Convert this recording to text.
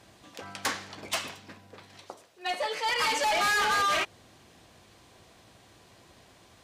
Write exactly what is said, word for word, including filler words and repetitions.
مساء الخير يا شباب.